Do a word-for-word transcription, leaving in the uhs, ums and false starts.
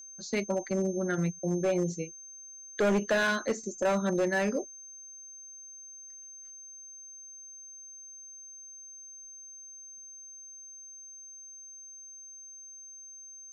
no sé, como que ninguna me convence. ¿Tú ahorita estás trabajando en algo?